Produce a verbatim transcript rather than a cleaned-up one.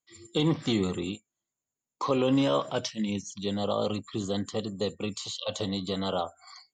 In theory, colonial attorneys general represented the British Attorney General.